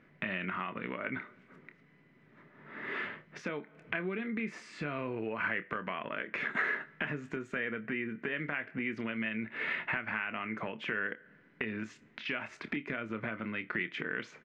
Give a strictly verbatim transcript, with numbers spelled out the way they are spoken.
in Hollywood. So I wouldn't be so hyperbolic as to say that these, the impact these women have had on culture is just because of Heavenly Creatures.